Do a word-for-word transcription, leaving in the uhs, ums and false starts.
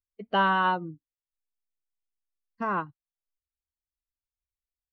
ติดตามค่ะ